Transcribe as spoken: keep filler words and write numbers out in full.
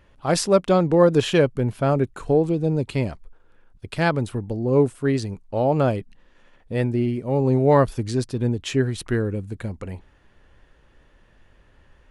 I slept on board the ship and found it colder than the camp. The cabins were below freezing all night, and the only warmth existed in the cheery spirit of the company.